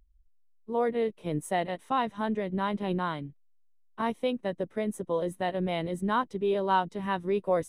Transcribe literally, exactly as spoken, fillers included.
Lord Itkin said at five hundred ninety-nine. I think that the principle is that a man is not to be allowed to have recourse